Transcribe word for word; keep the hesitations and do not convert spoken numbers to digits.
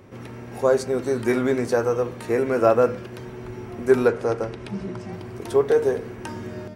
ख्वाहिश नहीं होती, दिल भी नहीं चाहता था, खेल में ज़्यादा दिल लगता था, तो छोटे थे।